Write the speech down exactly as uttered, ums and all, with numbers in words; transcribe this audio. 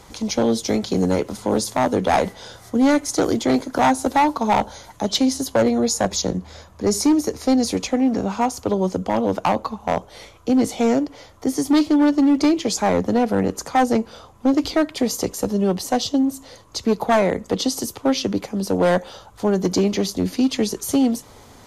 control his drinking the night before his father died, when he accidentally drank a glass of alcohol at Chase's wedding reception. But it seems that Finn is returning to the hospital with a bottle of alcohol in his hand. This is making one of the new dangers higher than ever, and it's causing one of the characteristics of the new obsessions to be acquired. But just as Portia becomes aware of one of the dangerous new features, it seems